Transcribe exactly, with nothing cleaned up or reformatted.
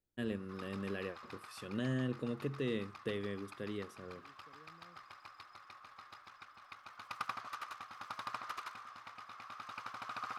en, en el área profesional? ¿Cómo que te, te gustaría Me saber? gustaría más,